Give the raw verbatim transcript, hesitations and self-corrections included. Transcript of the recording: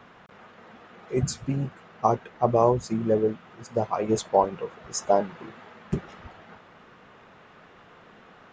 Its peak, at above sea level, is the highest point of Istanbul.